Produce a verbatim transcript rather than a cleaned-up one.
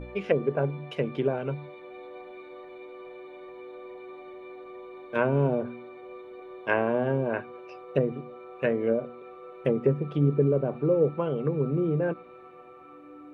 ที่แข่งเป็นตามแข่งกีฬาเนาะอาอาแข่งแข่งเอ่อแข่งเจ็ตสกีเป็นระดับโลกมั่งนู่นนี่นั่น